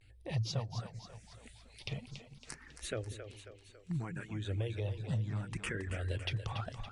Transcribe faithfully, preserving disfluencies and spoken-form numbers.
and so on. Okay. So, why not use omega, and you don't have to carry around that two pi?